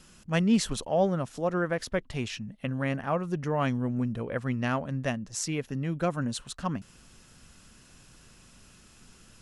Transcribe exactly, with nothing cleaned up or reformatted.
My niece was all in a flutter of expectation and ran out of the drawing-room window every now and then to see if the new governess was coming.